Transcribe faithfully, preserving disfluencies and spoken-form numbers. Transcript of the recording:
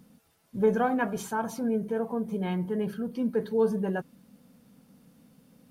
Vedrò inabissarsi un intero continente nei flutti impetuosi della